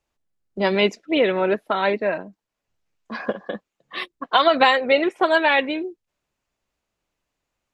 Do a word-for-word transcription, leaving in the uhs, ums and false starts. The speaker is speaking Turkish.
Ya mecbur yerim, orası ayrı. Ama ben benim sana verdiğim